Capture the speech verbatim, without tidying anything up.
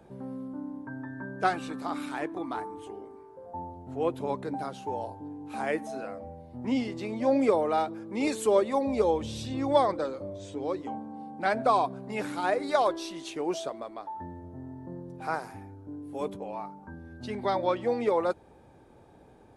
但是他还不满足。佛陀跟他说，孩子，你已经拥有了你所拥有希望的所有，难道你还要祈求什么吗？唉，佛陀啊，尽管我拥有了